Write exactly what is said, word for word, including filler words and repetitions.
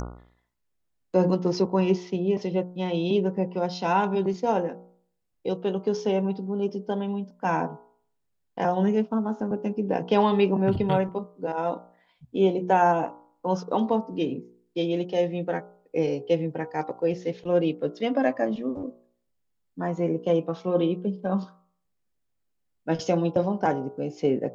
Perguntou se eu conhecia, se eu já tinha ido, o que é que eu achava. Eu disse, olha, eu, pelo que eu sei, é muito bonito e também muito caro. É a única informação que eu tenho que dar. Que é um amigo meu que mora em Portugal e ele tá, é um português. E aí ele quer vir para quer vir para cá para conhecer Floripa. Eu disse, vem para Aracaju, mas ele quer ir para Floripa, então, mas tenho muita vontade de conhecer